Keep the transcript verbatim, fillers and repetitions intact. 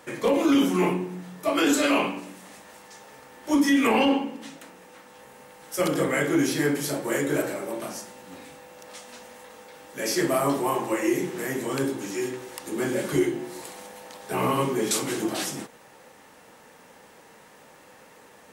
Et comme nous le voulons, comme un seul homme, pour dire non, ça veut dire que le chien puisse aboyer, que la caravane passe. Les chiens vont envoyer, mais ils vont être obligés de mettre la queue dans les jambes et de passer.